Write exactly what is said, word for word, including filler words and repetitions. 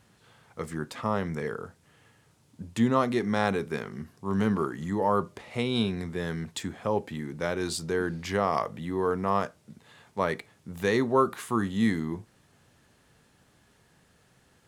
of your time there. Do not get mad at them. Remember, you are paying them to help you. That is their job. You are not, like, they work for you.